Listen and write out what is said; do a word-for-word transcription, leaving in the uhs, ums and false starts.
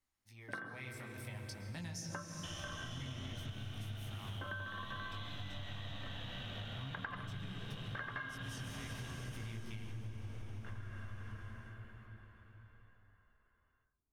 Veers away from the Phantom Menace. Specific video game.